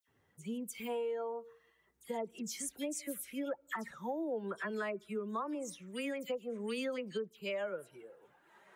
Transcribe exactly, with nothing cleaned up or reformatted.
detail that it just makes you feel at home and like your mom is really taking really good care of you.